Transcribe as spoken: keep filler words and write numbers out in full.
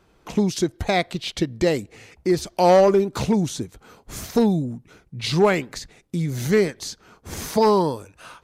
inclusive package today. It's all inclusive. Food, drinks, events, fun,